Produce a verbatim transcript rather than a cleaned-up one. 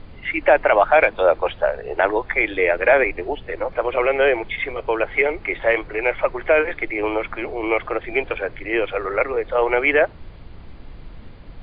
necesita trabajar a toda costa en algo que le agrade y le guste, ¿no? Estamos hablando de muchísima población que está en plenas facultades, que tiene unos, unos conocimientos adquiridos a lo largo de toda una vida